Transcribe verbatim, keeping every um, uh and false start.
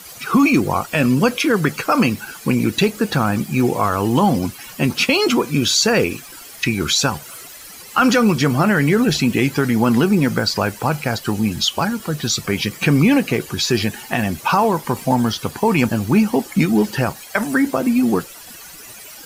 who you are and what you're becoming when you take the time you are alone and change what you say to yourself. I'm Jungle Jim Hunter, and you're listening to eight thirty-one Living Your Best Life podcast, where we inspire participation, communicate precision, and empower performers to podium, and we hope you will tell everybody you work with